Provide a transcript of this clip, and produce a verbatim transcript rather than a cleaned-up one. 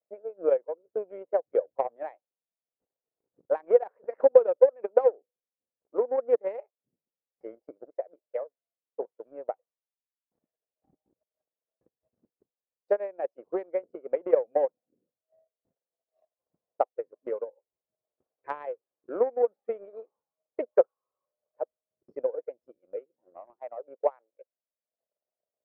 những cái người có cái tư duy theo kiểu còn như này là nghĩa là sẽ không bao giờ tốt lên được đâu, luôn luôn như thế thì chị cũng sẽ bị kéo tụt xuống như vậy. Cho nên là chỉ khuyên các anh chị mấy điều: một, tập thể dục điều độ; hai, luôn luôn suy nghĩ tích cực. Thật xin lỗi các anh chị, mấy thằng nó hay nói bi quan,